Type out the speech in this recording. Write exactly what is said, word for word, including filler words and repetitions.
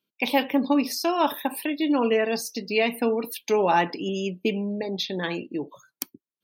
Gellir cymhwyso a chyffredinolir astudiaeth o wrthdroad i ddimensiynau uwch.